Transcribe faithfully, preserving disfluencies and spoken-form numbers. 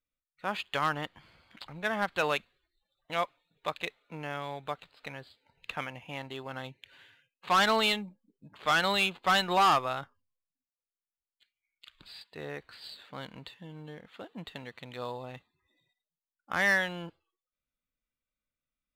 Gosh darn it. I'm gonna have to, like... Oh, bucket. No, bucket's gonna come in handy when I finally in, finally find lava. Sticks, flint and tinder. Flint and tinder can go away. Iron...